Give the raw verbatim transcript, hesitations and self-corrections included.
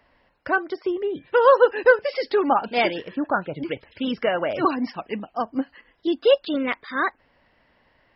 Come to see me. Oh, oh, this is too much. Mary, if you can't get a grip, please go away. Oh, I'm sorry, Mum. You did dream that part.